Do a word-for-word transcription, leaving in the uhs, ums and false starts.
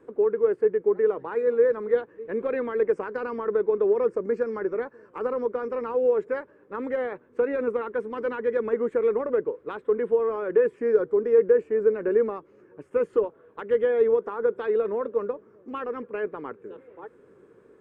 ಕೋರ್ಟಿಗೂ S I T ಕೊಟ್ಟಿಲ್ಲ, ಬಾಯಲ್ಲಿ ನಮಗೆ ಎನ್ಕ್ವೈರಿ ಮಾಡಲಿಕ್ಕೆ ಸಹಕಾರ ಮಾಡಬೇಕು ಅಂತ ಓರಲ್ ಸಬ್ಮಿಷನ್ ಮಾಡಿದರೆ ಅದರ ಮುಖಾಂತರ ನಾವು ಅಷ್ಟೇ ನಮಗೆ ಸರಿ ಅನ್ನಿಸ್ತಾರೆ. ಅಕಸ್ಮಾತ್ ಆಕೆಗೆ ಮೈಗೆ ಹುಷಾರಿಲ್ಲ ನೋಡಬೇಕು. ಲಾಸ್ಟ್ ಟ್ವೆಂಟಿ ಫೋರ್ ಡೇಸ್ ಶೀ ಟ್ವೆಂಟಿ ಏಟ್ ಡೇಸ್ ಶೀಸ್ ಇನ್ ಡೆಲಿಮಾ ಸ್ಟ್ರೆಸ್ಸು ಆಕೆಗೆ ಇವತ್ತು ಆಗುತ್ತಾ ಇಲ್ಲ ನೋಡಿಕೊಂಡು ಮಾಡೋಣ ಪ್ರಯತ್ನ ಮಾಡ್ತೀವಿ.